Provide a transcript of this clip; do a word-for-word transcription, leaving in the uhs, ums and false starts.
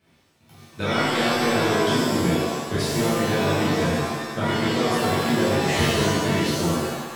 Davanti anche alle legittime questioni della vita, ma che piuttosto affida alle scelte di Cristo,